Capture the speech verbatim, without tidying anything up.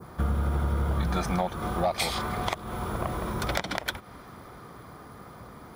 it does not rattle.